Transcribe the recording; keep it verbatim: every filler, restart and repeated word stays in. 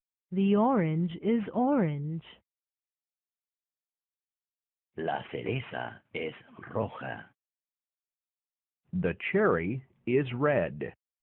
The orange is orange. La cereza es roja. The cherry is red.